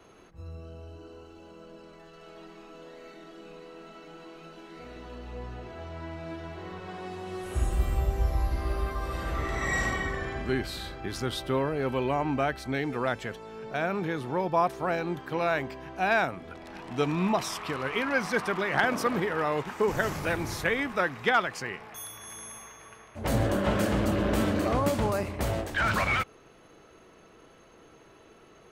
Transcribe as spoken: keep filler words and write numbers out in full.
This is the story of a Lombax named Ratchet, and his robot friend Clank, and the muscular, irresistibly handsome hero who helped them save the galaxy. Oh boy.